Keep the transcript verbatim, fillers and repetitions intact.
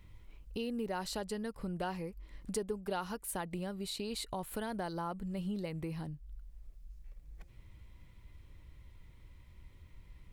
ਇਹ ਨਿਰਾਸ਼ਾਜਨਕ ਹੁੰਦਾ ਹੈ ਜਦੋਂ ਗ੍ਰਾਹਕ ਸਾਡੀਆਂ ਵਿਸ਼ੇਸ਼ ਔਫ਼ਰਾਂ ਦਾ ਲਾਭ ਨਹੀਂ ਲੈਂਦੇ ਹਨ।